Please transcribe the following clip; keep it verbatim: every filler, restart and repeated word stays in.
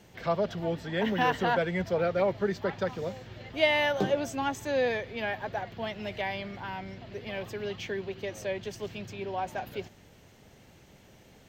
cover towards the end when you were sort of batting inside out. They were pretty spectacular. Yeah, it was nice to, you know, at that point in the game, um, you know, it's a really true wicket, so just looking to utilise that fifth